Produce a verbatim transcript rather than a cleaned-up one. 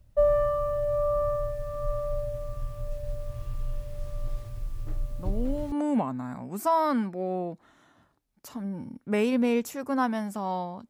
너무 많아요. 우선 뭐 참 매일매일 출근하면서